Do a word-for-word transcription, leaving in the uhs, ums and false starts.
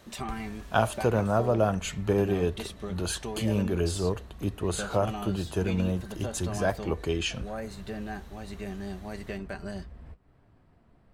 After an avalanche buried the skiing resort, it was hard to determine its exact location. Why is he doing that? Why is he going there? Why is he going back there?